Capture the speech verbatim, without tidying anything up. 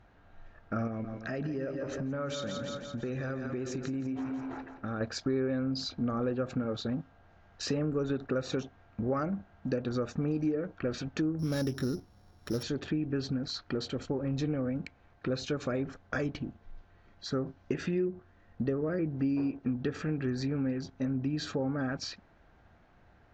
um, idea of nursing. They have basically the uh, experience, knowledge of nursing. Same goes with cluster one, that is of media, cluster two, medical, cluster three, business, cluster four, engineering, cluster five, I T. So if you divide the different resumes in these formats,